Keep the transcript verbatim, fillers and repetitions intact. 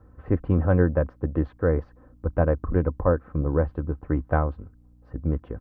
Fifteen hundred, that's the disgrace, but that I put it apart from the rest of the three thousand, said Mitya.